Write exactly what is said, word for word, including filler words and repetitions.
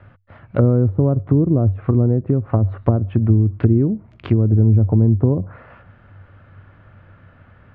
Uh, eu sou o Arthur Lasti Furlanete e eu faço parte do trio, que o Adriano já comentou.